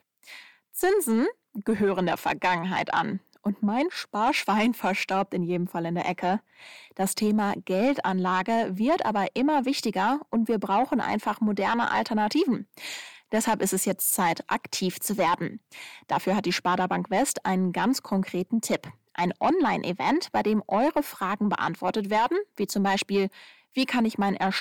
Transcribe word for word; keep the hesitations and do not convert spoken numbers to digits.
Zinsen gehören der Vergangenheit an. Und mein Sparschwein verstaubt in jedem Fall in der Ecke. Das Thema Geldanlage wird aber immer wichtiger und wir brauchen einfach moderne Alternativen. Deshalb ist es jetzt Zeit, aktiv zu werden. Dafür hat die Sparda Bank West einen ganz konkreten Tipp. Ein Online-Event, bei dem eure Fragen beantwortet werden, wie zum Beispiel, wie kann ich mein